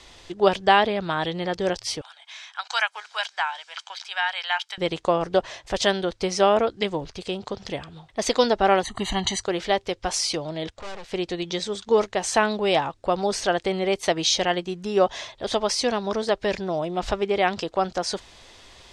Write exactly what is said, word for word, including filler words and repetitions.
Il guardare e amare nell'adorazione, ancora col guardare per coltivare l'arte del ricordo, facendo tesoro dei volti che incontriamo. La seconda parola su cui Francesco riflette è passione. Il cuore ferito di Gesù sgorga sangue e acqua, mostra la tenerezza viscerale di Dio, la sua passione amorosa per noi, ma fa vedere anche quanta sofferenza